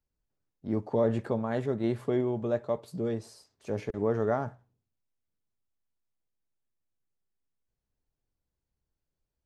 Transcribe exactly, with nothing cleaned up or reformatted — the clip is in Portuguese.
E o C O D que eu mais joguei foi o Black Ops dois. Já chegou a jogar?